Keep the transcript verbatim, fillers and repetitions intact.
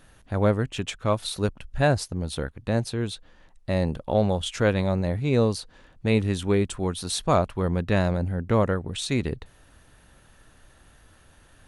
However, Chichikov slipped past the mazurka dancers, and, almost treading on their heels, made his way towards the spot where Madame and her daughter were seated.